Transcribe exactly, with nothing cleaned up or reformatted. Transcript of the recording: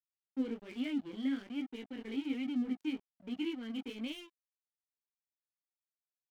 ஒரு வழியா எல்லா அரியர் பேப்பர்களையும் எழுதி முடிச்சு டிகிரி வாங்கிட்டேனே.